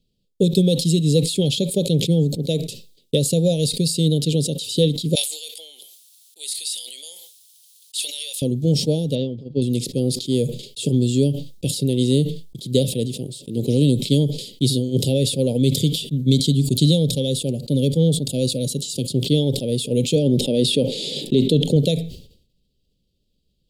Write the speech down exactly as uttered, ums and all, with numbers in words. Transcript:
automatiser des actions à chaque fois qu'un client vous contacte et à savoir est-ce que c'est une intelligence artificielle qui va vous répondre ou est-ce que c'est un humain. Si on arrive à faire le bon choix, derrière on propose une expérience qui est sur mesure, personnalisée et qui derrière fait la différence. Et donc aujourd'hui nos clients, ils ont, on travaille sur leurs métriques métier du quotidien, on travaille sur leur temps de réponse, on travaille sur la satisfaction client, on travaille sur le churn, on travaille sur les taux de contact.